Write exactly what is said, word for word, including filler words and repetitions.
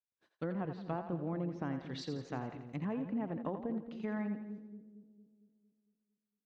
Learn how to spot the warning signs for suicide and how you can have an open, caring,